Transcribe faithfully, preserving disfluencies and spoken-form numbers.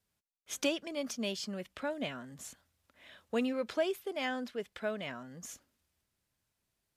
Statement intonation with pronouns. When you replace the nouns with pronouns,